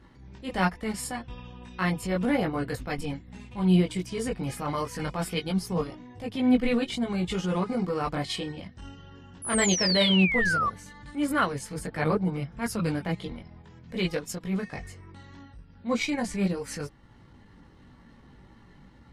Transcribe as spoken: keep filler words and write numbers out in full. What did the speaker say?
Итак, Тесса. Антия Брея, мой господин. У нее чуть язык не сломался на последнем слове. Таким непривычным и чужеродным было обращение. Она никогда им не пользовалась. Не зналась с высокородными, особенно такими. Придется привыкать. Мужчина сверился с